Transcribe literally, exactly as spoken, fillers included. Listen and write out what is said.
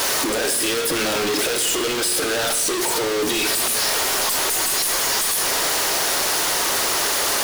وضعیت مملکت شده مثل رقص کردی.